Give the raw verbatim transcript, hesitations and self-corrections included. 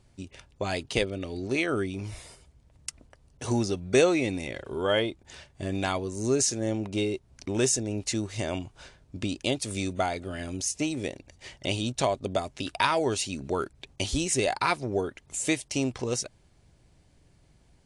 like Kevin O'Leary, who's a billionaire, right? And I was listening get listening to him be interviewed by Graham Stephan, and he talked about the hours he worked, and he said, I've worked fifteen plus